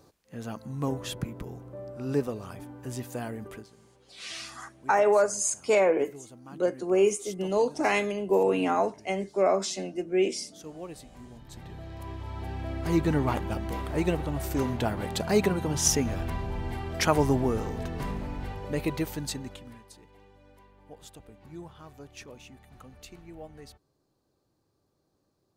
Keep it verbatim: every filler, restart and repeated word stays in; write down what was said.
is that most people live a life as if they're in prison. I was scared, but wasted no time in going out and crossing the bridge. So what is it you want to do? Are you going to write that book? Are you going to become a film director? Are you going to become a singer? Travel the world? Make a difference in the community? What's stopping? You have a choice. You can continue on this